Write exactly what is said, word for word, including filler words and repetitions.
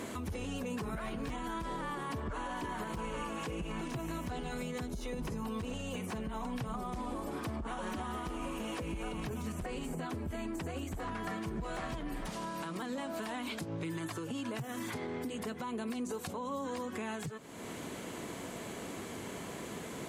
I'm feeling right now. We can't find a without you. To me, it's a no-no. Would you say something, say something, what? I'm a lover, been a so healer. Need to bang, I'm in so focus.